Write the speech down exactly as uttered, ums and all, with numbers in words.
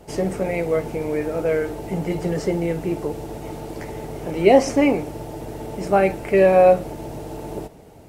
Symphony working with other indigenous Indian people. And the yes thing is like uh,